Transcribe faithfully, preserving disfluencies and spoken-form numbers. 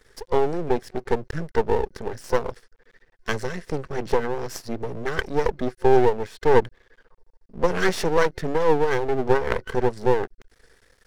It only makes me contemptible to myself, as I think my generosity may not yet be fully understood, but I should like to know when and where I could have learnt.